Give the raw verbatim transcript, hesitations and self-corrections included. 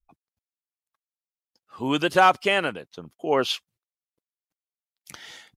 Who are the top candidates? And of course,